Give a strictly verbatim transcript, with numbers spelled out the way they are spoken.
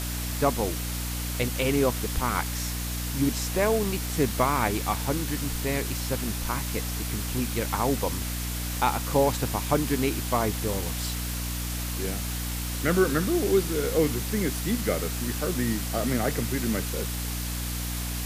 double in any of the packs, you would still need to buy one hundred thirty-seven packets to complete your album at a cost of one hundred eighty-five dollars. Yeah. Remember, remember what was the, oh, the thing is Steve got us. We hardly, I mean, I completed my set.